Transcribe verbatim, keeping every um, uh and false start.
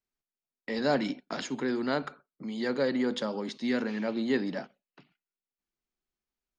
Edari azukredunak milaka heriotza goiztiarren eragile dira.